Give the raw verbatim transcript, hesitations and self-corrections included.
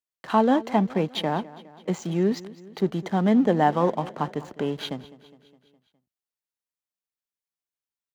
Color temperature is used to determine the level of participation.